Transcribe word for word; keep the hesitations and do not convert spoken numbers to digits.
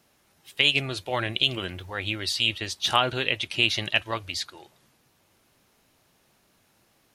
Fagan was born in England, where he received his childhood education at Rugby School.